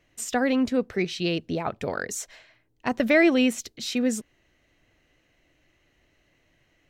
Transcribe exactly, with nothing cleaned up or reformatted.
starting to appreciate the outdoors. At the very least, she was